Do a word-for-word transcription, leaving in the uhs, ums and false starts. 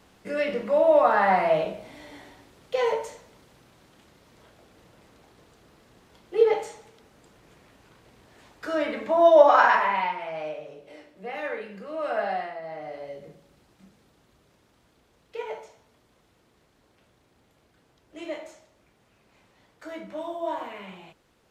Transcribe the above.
Good boy. Get it. Leave it. Good boy. Very good. Get it. Leave it. Good boy.